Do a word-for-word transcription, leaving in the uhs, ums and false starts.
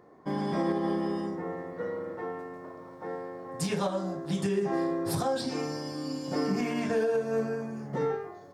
dira l'idée fragile.